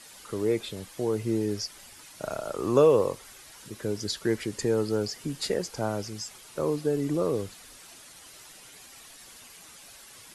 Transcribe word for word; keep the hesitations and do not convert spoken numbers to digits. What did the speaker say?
correction for his uh, love, because the scripture tells us he chastises those that he loves.